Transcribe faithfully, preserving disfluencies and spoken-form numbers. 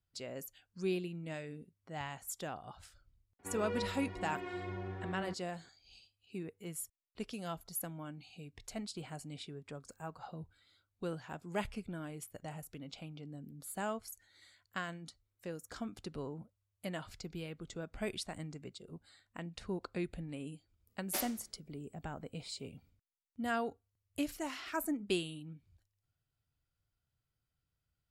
managers really know their staff. So I would hope that a manager who is looking after someone who potentially has an issue with drugs or alcohol will have recognised that there has been a change in them themselves and feels comfortable enough to be able to approach that individual and talk openly and sensitively about the issue. Now, if there hasn't been